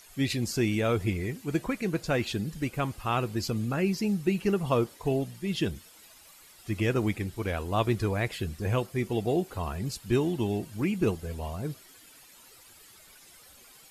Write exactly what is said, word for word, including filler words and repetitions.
Vision C E O here with a quick invitation to become part of this amazing beacon of hope called Vision. Together we can put our love into action to help people of all kinds build or rebuild their lives